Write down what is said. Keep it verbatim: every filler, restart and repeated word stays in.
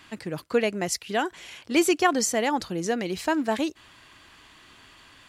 que leurs collègues masculins, les écarts de salaire entre les hommes et les femmes varient